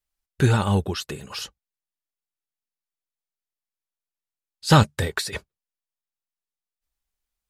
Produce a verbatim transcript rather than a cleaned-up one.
Pyhä Augustinus. Saatteeksi.